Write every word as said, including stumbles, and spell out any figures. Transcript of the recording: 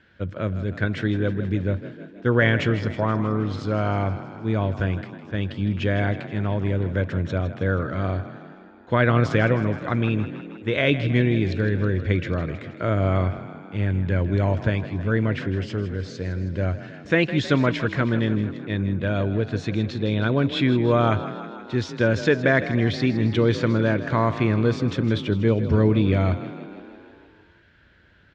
of, of the country. That would be the, the ranchers, the farmers. Uh, we all thank, thank you, Jack, and all the other veterans out there. Uh, quite honestly, I don't know. I mean, the ag community is very, very patriotic. Uh, and uh, we all thank you very much for your service. And uh, thank you so much for coming in and uh, with us again today. And I want you uh, just uh, sit back in your seat and enjoy some of that coffee and listen to Mister Bill Brody. Uh,